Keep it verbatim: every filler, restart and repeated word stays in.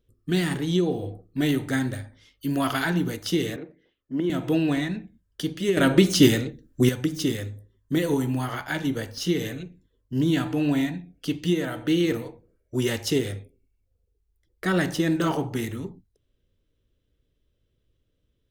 me aryo me Uganda i mwaka alip acel mia abongwen ki pyera abicel wiya abicel me o i mwaka alip acel mia abongwen ki pyera abiro wiya acel. Kala cen dok obedo